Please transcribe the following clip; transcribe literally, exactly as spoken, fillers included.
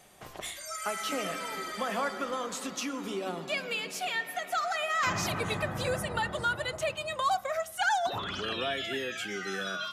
I can't. My heart belongs to Juvia. Give me a chance, that's all I ask! She could be confusing my beloved and taking him all for herself! We're right here, Juvia.